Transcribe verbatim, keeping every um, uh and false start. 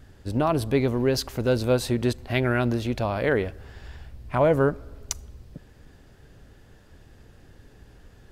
It's not as big of a risk for those of us who just hang around this Utah area. However,